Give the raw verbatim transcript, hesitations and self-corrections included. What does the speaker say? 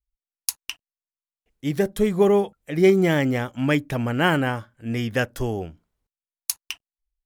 Ithatũ igũrũ rĩa inyanya maita manana nĩ ithatũ.